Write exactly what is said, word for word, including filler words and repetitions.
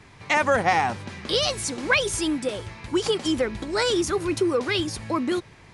ever have. It's racing day. We can either blaze over to a race or build